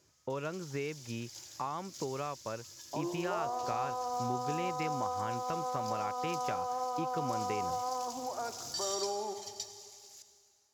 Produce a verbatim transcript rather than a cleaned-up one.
औरंगज़ेब गी आम तौरा पर इतिहासकार मुगलें दे महानतम सम्राटें चा इक मनदे न।